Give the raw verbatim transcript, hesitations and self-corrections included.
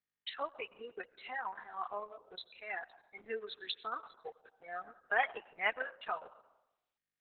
hoping he would tell how all it was kept and who was responsible for them, but he never told.